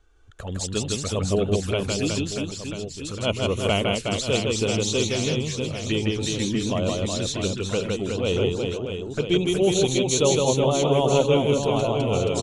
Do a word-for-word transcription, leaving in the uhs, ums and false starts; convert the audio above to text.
Constance and horrible fancies, as a matter of fact, the same sensation, being pursued by a persistent, dreadful way, had been forcing itself on my rather overtired nerves.